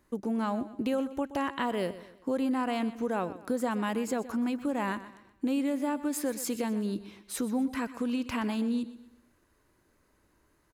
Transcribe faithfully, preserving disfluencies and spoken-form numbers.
रुगुङाव देउलप'टा आरो हरिनारायणपुराव गोजामारि जावखांनायफोरा नैरोजा बोसोर सिगांनि सुबुं थाखुलि थानायनि